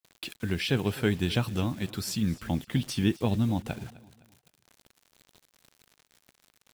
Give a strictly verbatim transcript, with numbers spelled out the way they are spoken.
Le chèvrefeuille des jardins est aussi une plante cultivée ornementale.